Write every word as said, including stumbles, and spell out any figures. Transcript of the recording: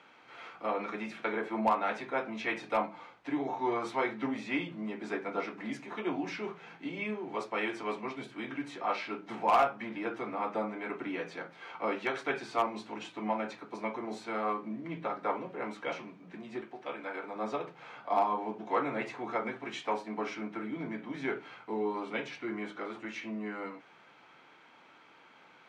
находите фотографию Монатика, отмечайте там трех своих друзей, не обязательно даже близких или лучших, и у вас появится возможность выиграть аж два билета на данное мероприятие. Я, кстати, сам с творчеством Монатика познакомился не так давно, прямо скажем, до недели полторы, наверное, назад. А вот буквально на этих выходных прочитал с ним большое интервью на «Медузе». Знаете, что имею сказать? Очень...